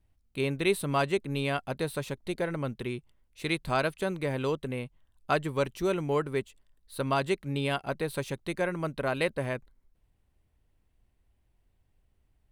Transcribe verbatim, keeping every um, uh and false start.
ਕੇਂਦਰੀ ਸਮਾਜਿਕ ਨਿਆਂ ਅਤੇ ਸਸ਼ਕਤੀਕਰਣ ਮੰਤਰੀ ਸ਼੍ਰੀ ਥਾਵਰਚੰਦ ਗਹਿਲੋਤ ਨੇ ਅੱਜ ਵਰਚੁਅਲ ਮੋਡ ਵਿੱਚ ਸਮਾਜਿਕ ਨਿਆਂ ਅਤੇ ਸਸ਼ਕਤੀਕਰਣ ਮੰਤਰਾਲੇ ਤਹਿਤ